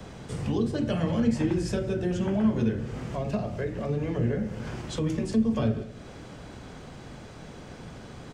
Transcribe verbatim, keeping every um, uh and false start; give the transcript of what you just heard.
It looks like the harmonic series, except that there's no one over there on top, right, on the numerator. So we can simplify this.